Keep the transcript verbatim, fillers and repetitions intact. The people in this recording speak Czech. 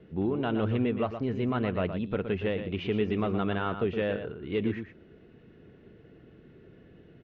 Bu, na nohy mi vlastně zima nevadí, protože když je mi zima, znamená to, že jedu